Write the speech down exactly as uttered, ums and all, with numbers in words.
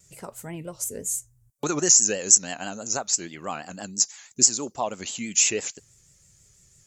make up for any losses. Well, this is it, isn't it? And that's absolutely right. And and this is all part of a huge shift